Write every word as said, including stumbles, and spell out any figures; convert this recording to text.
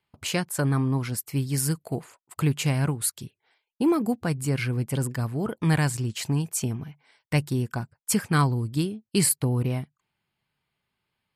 общаться на множестве языков, включая русский, и могу поддерживать разговор на различные темы, такие как технологии, история,